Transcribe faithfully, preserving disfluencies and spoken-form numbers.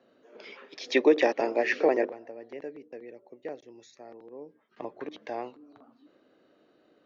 Iki kigo cyatangaje ko Abanyarwanda bagenda bitabira kubyaza umusaruro amakuru gitanga